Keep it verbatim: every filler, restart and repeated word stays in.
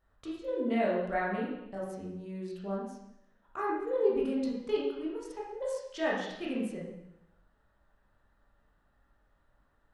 Did you know, Brownie, Elsie mused once, I really begin to think we must have misjudged Higginson.